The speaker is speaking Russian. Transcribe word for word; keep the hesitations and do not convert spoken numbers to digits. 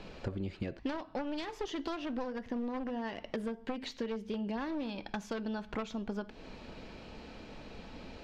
в них нет. Ну, у меня, слушай, тоже было как-то много затык, что ли, с деньгами, особенно в прошлом позапрошлом